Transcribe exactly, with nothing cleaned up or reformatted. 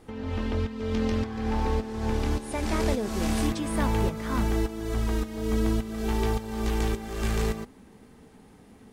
三 w 点 c g soft 点 com